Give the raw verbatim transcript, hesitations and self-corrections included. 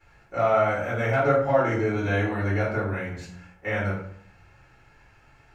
Uh, and they had their party the other day where they got their rings, and the